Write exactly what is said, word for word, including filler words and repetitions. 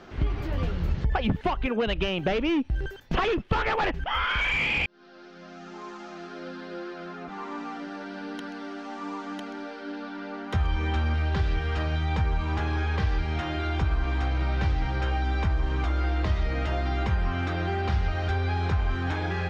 How you fucking win a game, baby? How you fucking win it?